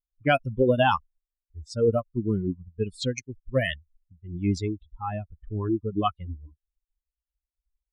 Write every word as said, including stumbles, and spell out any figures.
got the bullet out and sewed up the wound with a bit of surgical thread he'd been using to tie up a torn good luck emblem.